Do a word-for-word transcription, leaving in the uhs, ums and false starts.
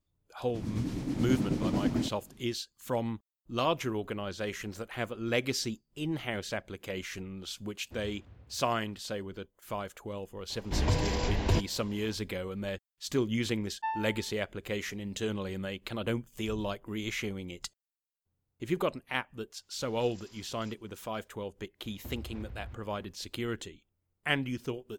whole movement by Microsoft is from larger organizations that have legacy in-house applications which they signed, say, with a five twelve or a seven sixty-eight key some years ago, and they're still using this legacy application internally, and they kind of don't feel like reissuing it. If you've got an app that's so old that you signed it with a five twelve bit key thinking that that provided security, and you thought that